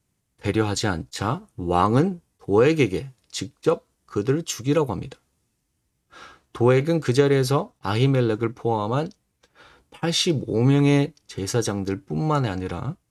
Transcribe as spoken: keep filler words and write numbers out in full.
배려하지 않자 왕은 도액에게 직접 그들을 죽이라고 합니다. 도액은 그 자리에서 아히멜렉을 포함한 팔십오 명의 제사장들 뿐만 아니라